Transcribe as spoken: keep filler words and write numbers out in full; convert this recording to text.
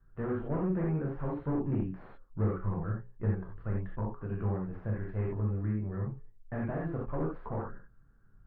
"There is one thing this houseboat needs," wrote Homer in the complaint book that adorned the center table in the reading room, "and that is a poet's corner."